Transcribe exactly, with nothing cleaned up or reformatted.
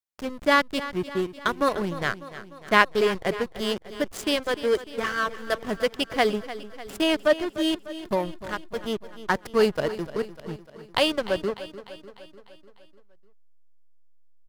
ꯆꯤꯟꯖꯥꯛꯀꯤ ꯀ꯭ꯔꯤꯇꯤꯛ ꯑꯃ ꯑꯣꯏꯅ, ꯆꯥꯛꯂꯦꯟ ꯑꯗꯨꯒꯤ ꯈꯨꯠꯁꯦꯝ ꯑꯗꯨ ꯌꯥꯝꯅ ꯐꯖꯈꯤ ꯈꯜꯂꯤ꯫ ꯁꯦꯐ ꯑꯗꯨꯒꯤ ꯊꯣꯡ ꯊꯥꯛꯄꯒꯤ ꯑꯊꯣꯏꯕ ꯑꯗꯨ ꯎꯠꯈꯤ꯫ ꯑꯩꯅ ꯃꯗꯨ